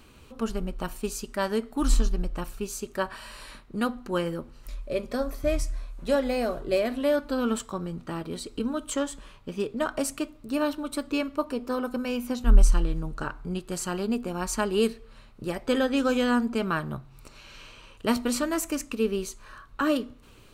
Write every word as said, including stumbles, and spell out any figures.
grupos de metafísica, doy cursos de metafísica, no puedo. Entonces yo leo, leer, leo todos los comentarios y muchos decir, no, es que llevas mucho tiempo que todo lo que me dices no me sale nunca, ni te sale ni te va a salir, ya te lo digo yo de antemano. Las personas que escribís, ay,